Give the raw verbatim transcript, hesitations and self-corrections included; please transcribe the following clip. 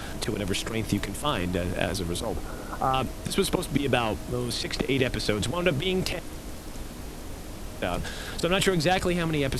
to whatever strength you can find uh, as a result. Uh, this was supposed to be about oh, six to eight episodes. Wound up being ten. Uh, so I'm not sure exactly how many episodes.